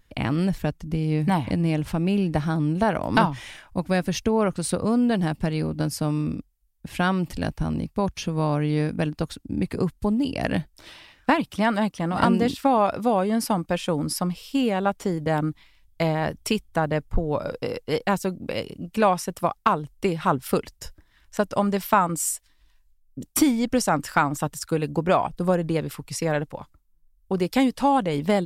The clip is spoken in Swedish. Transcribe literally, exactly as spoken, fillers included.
än, för att det är ju Nej. en hel familj det handlar om. Ja. Och vad jag förstår också, så under den här perioden som fram till att han gick bort, så var det ju väldigt också mycket upp och ner. Verkligen, verkligen. Och Men... Anders var, var ju en sån person som hela tiden eh, tittade på, eh, alltså glaset var alltid halvfullt. Så att om det fanns tio procent chans att det skulle gå bra, då var det det vi fokuserade på. Och det kan ju ta dig väldigt